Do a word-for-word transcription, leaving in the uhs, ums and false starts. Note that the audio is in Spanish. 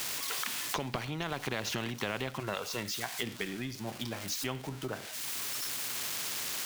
Compagina la creación literaria con la docencia, el periodismo y la gestión cultural.